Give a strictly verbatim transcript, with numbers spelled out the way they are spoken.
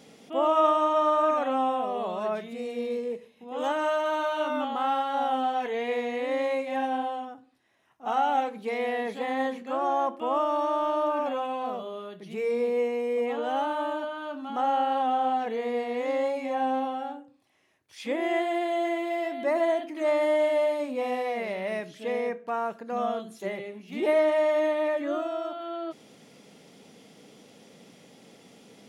породила Мария, а где же го породила Мария? Przy Betlejem, przy pachnącym zielu.